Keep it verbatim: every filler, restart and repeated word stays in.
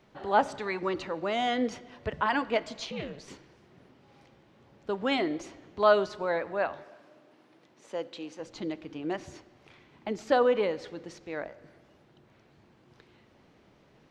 blustery winter wind, but I don't get to choose. The wind blows where it will, said Jesus to Nicodemus, and so it is with the Spirit.